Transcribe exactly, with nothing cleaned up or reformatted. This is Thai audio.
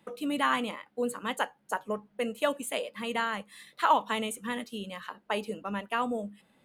รถที่ไม่ได้เนี่ยปูนสามารถจัดจัดรถเป็นเที่ยวพิเศษให้ได้ถ้าออกภายในสิบห้านาทีเนี่ยค่ะไปถึงประมาณเก้าโมง